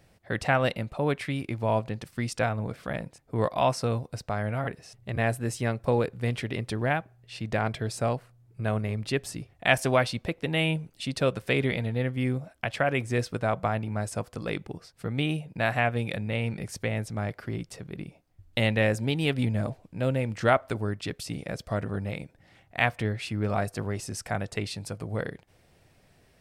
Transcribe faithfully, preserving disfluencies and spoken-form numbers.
Her talent in poetry evolved into freestyling with friends who were also aspiring artists. And as this young poet ventured into rap, she donned herself No Name Gypsy. As to why she picked the name, she told The Fader in an interview, "I try to exist without binding myself to labels. For me, not having a name expands my creativity." And as many of you know, No Name dropped the word gypsy as part of her name after she realized the racist connotations of the word.